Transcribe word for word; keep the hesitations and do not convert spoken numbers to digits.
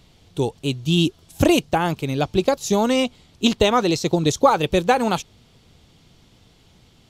e di fretta anche nell'applicazione il tema delle seconde squadre, per dare una